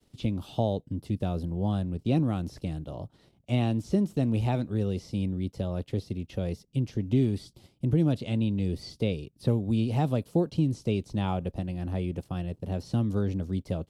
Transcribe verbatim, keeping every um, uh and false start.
screeching halt in two thousand one with the Enron scandal. And since then, we haven't really seen retail electricity choice introduced in pretty much any new state. So we have like fourteen states now, depending on how you define it, that have some version of retail